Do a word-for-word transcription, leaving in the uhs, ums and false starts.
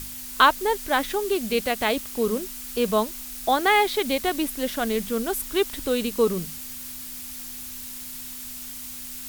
আপনার প্রাসঙ্গিক data type করুন এবং অনায়াসে ডেটা বিশ্লেষণের জন্য স্ক্রিপ্ট তৈরি করুন।